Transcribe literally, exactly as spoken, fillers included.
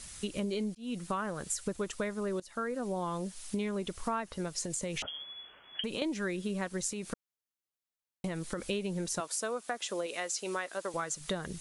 and indeed violence with which Waverley was hurried along nearly deprived him of sensation. The injury he had received from him from aiding himself so effectually as he might otherwise have done.